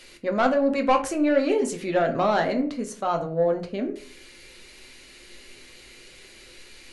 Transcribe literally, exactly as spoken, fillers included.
Your mother will be boxing your ears if you don't mind, his father warned him.